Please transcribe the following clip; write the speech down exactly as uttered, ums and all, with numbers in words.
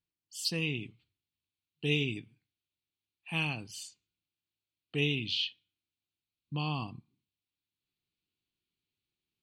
save, bathe, has, beige, mom.